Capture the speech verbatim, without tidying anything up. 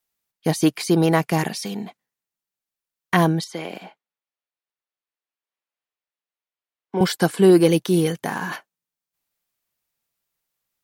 Ja siksi minä kärsin. M C. Musta flyygeli kiiltää.